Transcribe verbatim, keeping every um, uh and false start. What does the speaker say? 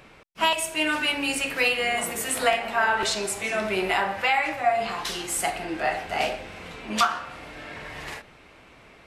Hey Spino Bin music readers, this is Lenka wishing Spino Bin a very very happy second birthday. Mwah.